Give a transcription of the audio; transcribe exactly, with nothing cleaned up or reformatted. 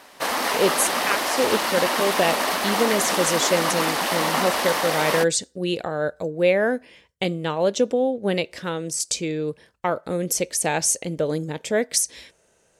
It's absolutely critical that even as physicians and, and healthcare providers, we are aware and knowledgeable when it comes to our own success and billing metrics.